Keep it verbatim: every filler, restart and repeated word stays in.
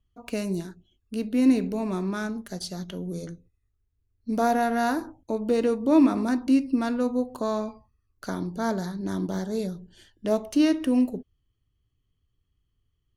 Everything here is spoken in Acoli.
Kenya gibino i boma man ka cato wil. Mbarara obedo boma madit ma lubo kor Kampala namba aryo dok tye tung